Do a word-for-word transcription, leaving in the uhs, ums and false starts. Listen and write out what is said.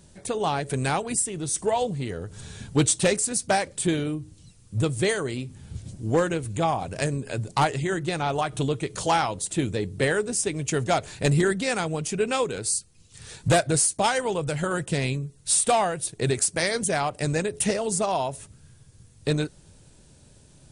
to life, and now we see the scroll here, which takes us back to the very Word of God. And I, here again, I like to look at clouds too. They bear the signature of God. And here again, I want you to notice that the spiral of the hurricane starts, it expands out, and then it tails off in the